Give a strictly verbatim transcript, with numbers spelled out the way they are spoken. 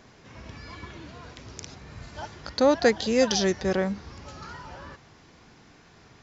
кто такие джиперы